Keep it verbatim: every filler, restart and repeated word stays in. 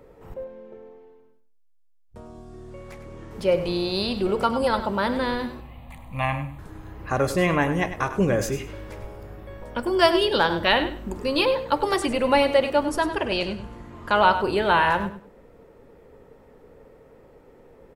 Jadi, dulu kamu ngilang kemana? Nan, harusnya yang nanya aku nggak sih? Aku nggak hilang kan? Buktinya aku masih di rumah yang tadi kamu samperin. Kalau aku hilang,